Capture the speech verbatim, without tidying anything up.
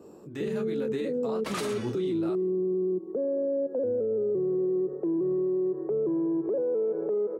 ದೇಹವಿಲ್ಲದೆ ಆತ್ಮ ಎಂಬುದು ಇಲ್ಲ.